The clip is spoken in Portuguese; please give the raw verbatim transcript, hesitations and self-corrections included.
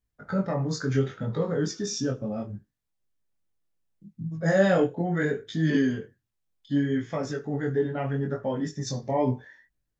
Canta a música de outro cantor? Eu esqueci a palavra. É, o cover que, que fazia cover dele na Avenida Paulista, em São Paulo.